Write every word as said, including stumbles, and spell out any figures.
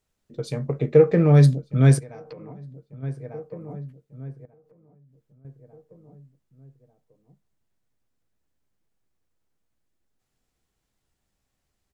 situación, porque creo que no es, no es grato, ¿no? No es grato, ¿no? No es grato, ¿no? No es grato, ¿no? No es grato, ¿no?